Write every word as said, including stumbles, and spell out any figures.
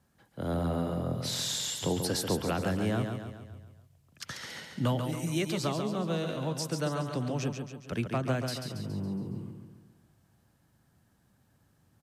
s tou cestou hľadania. No, je to zaujímavé, hoď teda nám to môže pripadať